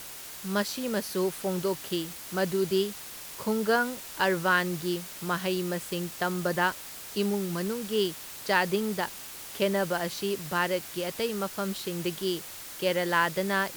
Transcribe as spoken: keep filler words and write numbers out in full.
ꯃꯁꯤꯃꯁꯨ ꯐꯣꯡꯗꯣꯛꯈꯤ ꯃꯗꯨꯗꯤ ꯈꯨꯡꯒꯪ ꯑꯔꯕꯥꯟꯒꯤ ꯃꯍꯩ ꯃꯁꯤꯡ ꯇꯝꯕꯗ ꯏꯃꯨꯡ ꯃꯅꯨꯡꯒꯤ ꯆꯥꯗꯤꯡꯗ ꯈꯦꯟꯅꯕ ꯑꯁꯤ ꯚꯥꯔꯠꯀꯤ ꯑꯇꯩ ꯃꯐꯝꯁꯤꯡꯗꯒꯤ ꯀꯦꯔꯥꯂꯥꯗꯅ